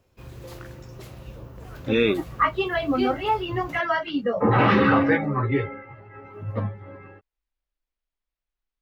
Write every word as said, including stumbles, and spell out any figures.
Hey. Aquí no hay monorriel y nunca lo ha habido. Café monorriel.